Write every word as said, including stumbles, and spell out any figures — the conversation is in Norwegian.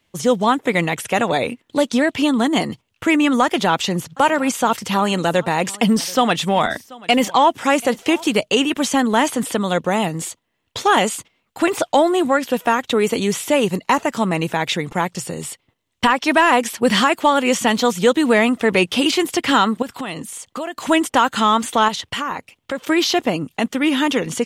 you'll want for your next getaway, like European linen, premium luggage options, buttery soft Italian leather bags, and so much more. And is all priced at fifty to eighty percent less than similar brands. Plus, Quince only works with factories that use safe and ethical manufacturing practices. Pack your bags with high-quality essentials you'll be wearing for vacations to come with Quince. Go to quince.com slash pack for free shipping and three hundred